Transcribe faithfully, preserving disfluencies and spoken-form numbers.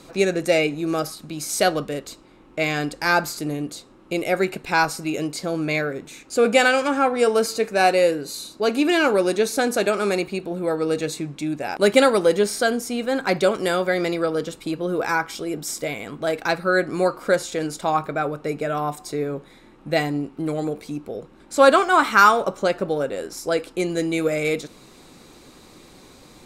At the end of the day, you must be celibate and abstinent in every capacity until marriage. So again, I don't know how realistic that is. Like, even in a religious sense, I don't know many people who are religious who do that. Like, in a religious sense even, I don't know very many religious people who actually abstain. Like, I've heard more Christians talk about what they get off to than normal people. So I don't know how applicable it is, like, in the new age.